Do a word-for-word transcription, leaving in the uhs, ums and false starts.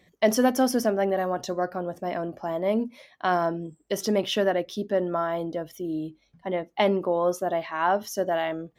And so that's also something that I want to work on with my own planning, um, is to make sure that I keep in mind of the kind of end goals that I have so that I'm